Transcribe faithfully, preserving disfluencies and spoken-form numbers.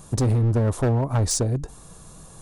To him therefore I said,